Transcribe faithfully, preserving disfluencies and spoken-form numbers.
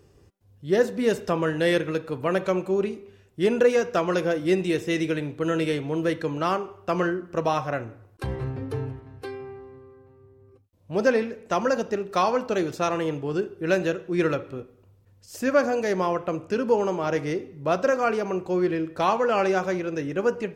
S B S Tamil நேயர்களுக்கு வணக்கம் கூறி இன்றைய தமிழக இந்திய செய்திகளின் பின்னணியை முன்வைக்கும் நான் தமிழ் பிரபாகரன். முதலில் தமிழகத்தில் காவல்துறை விசாரணையின் போது இளைஞர் உயிரிழப்பு. சிவகங்கை மாவட்டம் திருபுவனம் அருகே பத்ரகாளியம்மன் கோவிலில் காவல் ஆணையாக இருந்த இருபத்தி எட்டு